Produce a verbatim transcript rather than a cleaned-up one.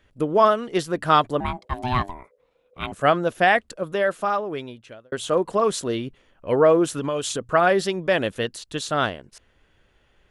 The one is the complement of the other, and from the fact of their following each other so closely arose the most surprising benefits to science.